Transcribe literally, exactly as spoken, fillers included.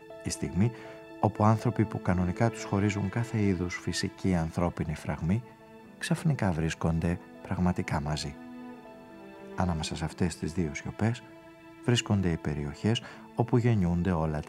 Η στιγμή όπου άνθρωποι που κανονικά τους χωρίζουν κάθε είδους φυσική ανθρώπινη φραγμή ξαφνικά βρίσκονται πραγματικά μαζί. Ανάμεσα σε αυτές τις δύο σιωπές βρίσκονται οι περιοχές όπου γεννιούνται όλα